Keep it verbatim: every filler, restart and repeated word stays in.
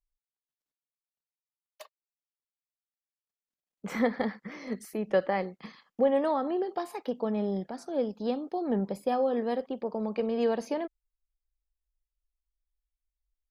Sí, total. Bueno, no, a mí me pasa que con el paso del tiempo me empecé a volver tipo como que mi diversión